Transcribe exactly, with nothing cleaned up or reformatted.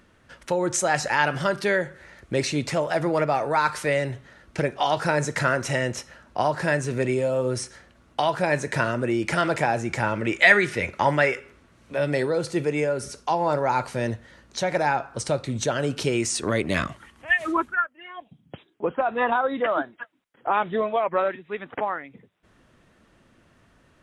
forward slash Adam Hunter. Make sure you tell everyone about Rockfin, putting all kinds of content, all kinds of videos, all kinds of comedy, kamikaze comedy, everything. All my, my roasted videos, it's all on Rockfin. Check it out. Let's talk to Johnny Case right now. Hey, what's up, man? What's up, man? How are you doing? I'm doing well, brother. Just leaving sparring.